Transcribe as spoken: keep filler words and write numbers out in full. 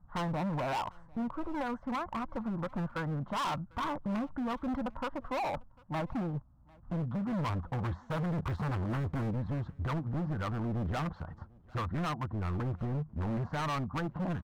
find anywhere else, including those who aren't actively looking for a new job, but might be open to the perfect role, like me. In a given month, over seventy percent of LinkedIn users don't visit other leading job sites. So if you're not looking on LinkedIn, you'll miss out on great candidates.